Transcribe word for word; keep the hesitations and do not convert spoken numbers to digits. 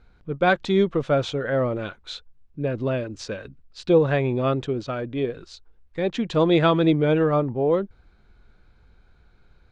"But back to you, Professor Aronnax," Ned Land said, still hanging on to his ideas. "Can't you tell me how many men are on board?"